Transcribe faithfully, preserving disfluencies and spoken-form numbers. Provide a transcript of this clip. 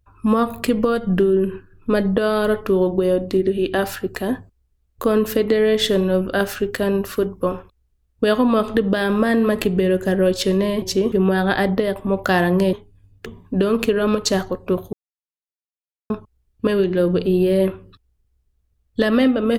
Mok ki bot dul ma doro tuko gweyo odilo i Africa, Confederation of African Football, wek omok di bar man ma kibedo ka rocone ci pi mwaka adek mokalo angec, dong kiromo cako tuko me wi lobo iye. Lamemba me